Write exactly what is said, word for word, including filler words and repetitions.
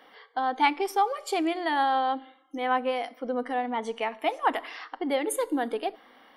Uh, thank you so much Emil. Uh, මේ වගේ පුදුම කරන මැජික් එකක් පෙන්වුවට. අපි දෙවෙනි සෙග්මන්ට් එකේ